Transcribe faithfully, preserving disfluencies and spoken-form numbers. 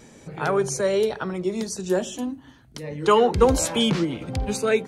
I would say, I'm gonna give you a suggestion. Don't don't speed read. Just like